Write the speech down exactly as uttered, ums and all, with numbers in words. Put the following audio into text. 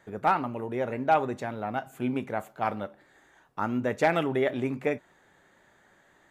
இதுக்கு தான் நம்மளுடைய ரெண்டாவது சேனலான ஃபில்மி கிராஃப்ட் கார்னர், அந்த சேனலுடைய லிங்க்கை